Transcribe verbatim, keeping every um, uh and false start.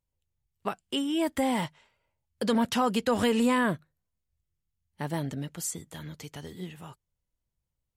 Vad är det? De har tagit Aurélien. Jag vände mig på sidan och tittade yrvak.